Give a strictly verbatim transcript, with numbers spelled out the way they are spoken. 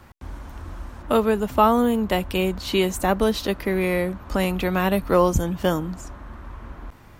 Over the following decade she established a career playing dramatic roles in films.